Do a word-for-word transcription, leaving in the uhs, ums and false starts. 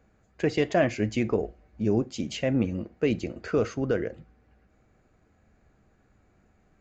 这些战时机构有几千名背景特殊的人。